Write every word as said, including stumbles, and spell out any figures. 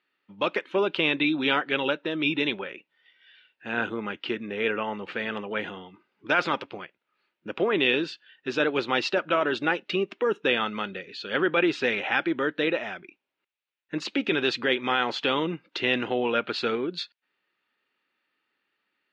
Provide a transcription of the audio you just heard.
bucket full of candy we aren't going to let them eat anyway. Ah, who am I kidding? They ate it all in the fan on the way home. That's not the point. The point is, is that it was my stepdaughter's nineteenth birthday on Monday, so everybody say happy birthday to Abby. And speaking of this great milestone, ten whole episodes,